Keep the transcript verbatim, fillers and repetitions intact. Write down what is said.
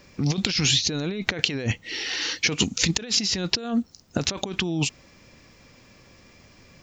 вътрешностите, нали, как и да е. Защото в интерес истината, а това, което